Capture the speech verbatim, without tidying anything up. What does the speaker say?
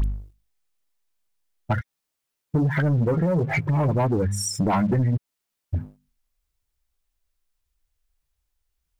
كل حاجه من بره وتحطها على بعض بس، ده عندنا هنا.